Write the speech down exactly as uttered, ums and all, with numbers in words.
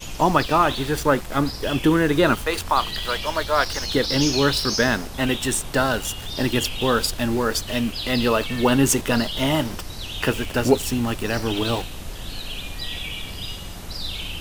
oh my god, you just like, I'm I'm doing it again, I'm face popping. It's like, oh my god, can it get any worse for Ben? And it just does. And it gets worse and worse. And, and you're like, when is it going to end? Because it doesn't what? seem like it ever will.